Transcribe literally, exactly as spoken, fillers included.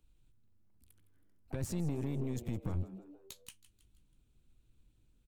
Person dey read newspaper.